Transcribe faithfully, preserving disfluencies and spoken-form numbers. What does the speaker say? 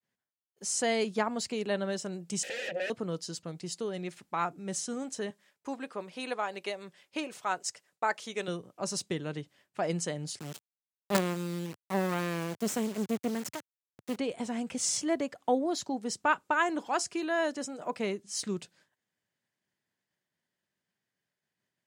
sagde jeg måske et eller andet med sådan, de stod på noget tidspunkt, de stod egentlig bare med siden til publikum hele vejen igennem, helt fransk, bare kigger ned, og så spiller de fra ende til anden slut. Um, og det er så det, det man skal. Det, det, altså han kan slet ikke overskue, hvis bare, bare en Roskilde, det er sådan, okay, slut.